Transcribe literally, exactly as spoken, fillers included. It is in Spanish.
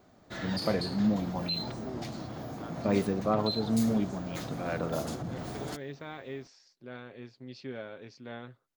Y me parece muy bonito. Países Bajos es muy bonito, la verdad. Pero esa es la, es mi ciudad, es la,